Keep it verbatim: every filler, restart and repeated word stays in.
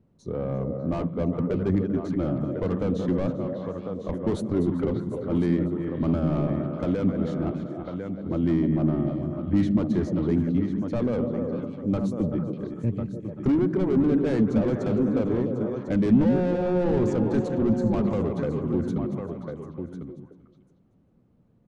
నాకు అంత పెద్ద హిట్ ఇచ్చిన కొరటాల శివ, అఫ్ కోర్స్ త్రివిక్రమ్, మళ్ళీ మన కళ్యాణ్ కృష్ణ, మళ్ళీ మన భీష్మ చేసిన వెంకీ చాలా నచ్చుతుంది. త్రివిక్రమ్ ఎందుకంటే ఆయన చాలా చదువుతారు అండ్ ఎన్నో సబ్జెక్ట్స్ గురించి మాట్లాడొచ్చారు కూర్చొని